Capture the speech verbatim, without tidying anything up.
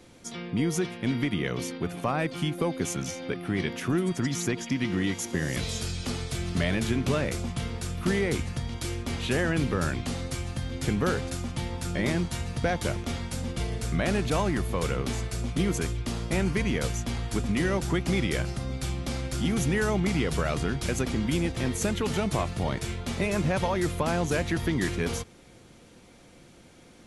music, and videos with five key focuses that create a true three sixty degree experience. Manage and play, create, share and burn, convert, and backup. Manage all your photos, music, and videos with Nero Quick Media. Use Nero Media Browser as a convenient and central jump-off point, and have all your files at your fingertips